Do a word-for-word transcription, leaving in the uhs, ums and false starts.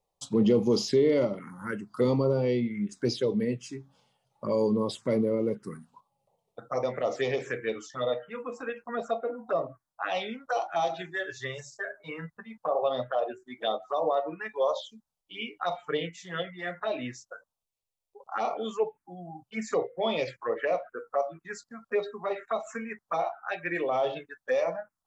Bom dia a você, a Rádio Câmara e especialmente ao nosso painel eletrônico. É um prazer receber o senhor aqui. Eu gostaria de começar perguntando, ainda há divergência entre parlamentares ligados ao agronegócio e a frente ambientalista. Os, o, quem se opõe a esse projeto, o deputado, diz que o texto vai facilitar a grilagem de terra